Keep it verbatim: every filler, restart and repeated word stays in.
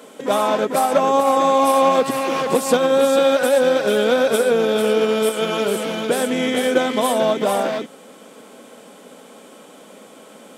در برات حسین بمیر مادر.